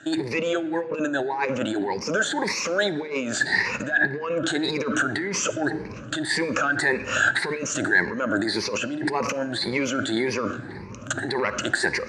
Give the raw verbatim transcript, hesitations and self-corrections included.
video world and in the live video world. So there's sort of three ways that one can either produce or consume content from Instagram. Remember, these are social media platforms, user to user, direct, et cetera.